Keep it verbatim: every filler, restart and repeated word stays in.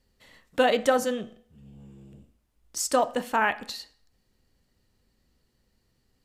But it doesn't stop the fact